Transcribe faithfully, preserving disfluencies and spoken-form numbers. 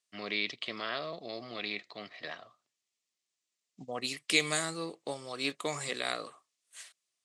¿Morir quemado o morir congelado? ¿Morir quemado o morir congelado?